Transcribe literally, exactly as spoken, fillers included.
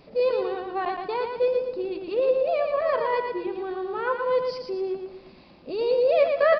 Мамы, дяденьки, и невыразимы мамочки, и не